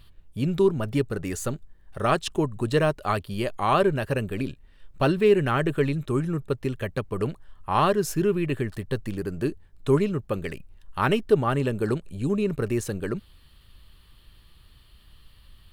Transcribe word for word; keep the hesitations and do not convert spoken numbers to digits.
இந்தூர் மத்தியப் பிரதேசம், ராஜ்கோட் குஜராத் ஆகிய ஆறு நகரங்களில் பல்வேறு நாடுகளின் தொழில்நுட்பத்தில் கட்டப்படும் ஆறு சிறு வீடுகள் திட்டத்திலிருந்து தொழில்நுட்பங்களை அனைத்து மாநிலங்களும், யூனியன் பிரதேசங்களும்